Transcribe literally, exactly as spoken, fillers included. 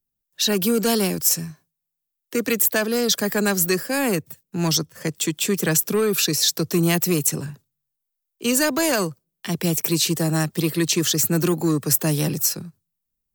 Шаги удаляются. Ты представляешь, как она вздыхает, может, хоть чуть-чуть расстроившись, что ты не ответила. «Изабелл!» — опять кричит она, переключившись на другую постоялицу.